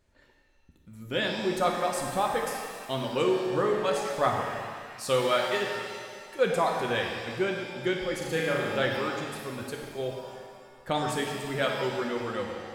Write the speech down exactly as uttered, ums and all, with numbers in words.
Then we talk about some topics on the road less traveled. So uh, it, good talk today. A good, good place to take out a divergence from the typical conversations we have over and over and over.